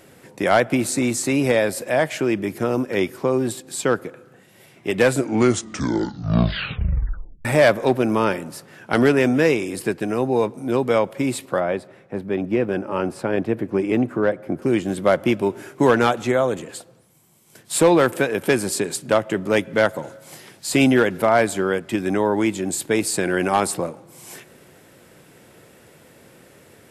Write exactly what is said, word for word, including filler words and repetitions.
The I P C C has actually become a closed circuit. It doesn't listen to it. Have open minds. I'm really amazed that the Nobel, Nobel Peace Prize has been given on scientifically incorrect conclusions by people who are not geologists. Solar physicist Doctor Blake Beckel, senior advisor to the Norwegian Space Center in Oslo,